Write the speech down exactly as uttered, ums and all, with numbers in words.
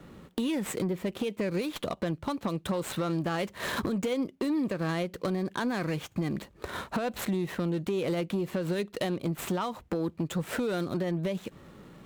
Ies in de verkehrte Richt op en Pontong-Toe schwimmen deit und den umdreht und in andere Richt nimmt. Hörbslü von der D L R G versucht, ähm, ins Lauchbooten zu führen und den Weg